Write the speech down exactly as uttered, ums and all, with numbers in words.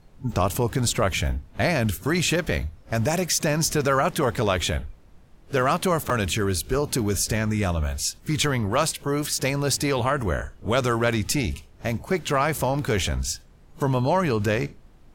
thoughtful construction, and free shipping. And that extends to their outdoor collection. Their outdoor furniture is built to withstand the elements, featuring rust-proof stainless steel hardware, weather-ready teak, and quick-dry foam cushions. For Memorial Day,